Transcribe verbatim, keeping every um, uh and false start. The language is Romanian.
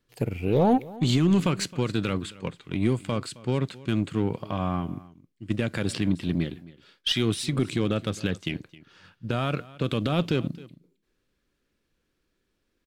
Rău? Eu nu fac sport de dragul sportului. Eu fac sport pentru a vedea care sunt limitele mele. Și eu sigur că eu odată să le ating. Dar, totodată,